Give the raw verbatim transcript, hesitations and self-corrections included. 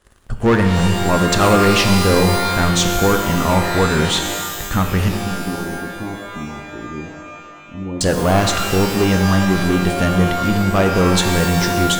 Accordingly, while the Toleration Bill found support in all quarters, the comprehension was at last boldly and languidly defended even by those who had introduced